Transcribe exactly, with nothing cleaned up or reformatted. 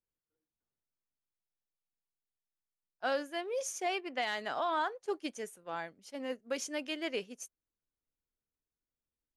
Özlemiş şey bir de yani o an çok içesi varmış. Hani başına gelir ya hiç